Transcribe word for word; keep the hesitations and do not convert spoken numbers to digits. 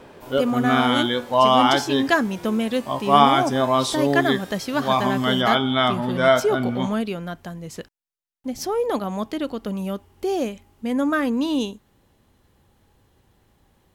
でもな自分自身が認めるっていうのをしたいから私は働くんだっていうふうに強く思えるようになったんです。でそういうのが持てることによって目の前に